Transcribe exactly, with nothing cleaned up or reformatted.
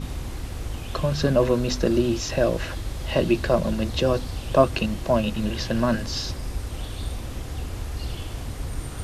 Concern over Mister Lee's health had become a major talking point in recent months.